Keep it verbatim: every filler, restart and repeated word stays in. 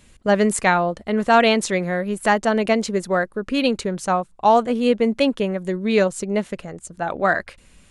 Levin scowled, and without answering her, he sat down again to his work, repeating to himself all that he had been thinking of the real significance of that work.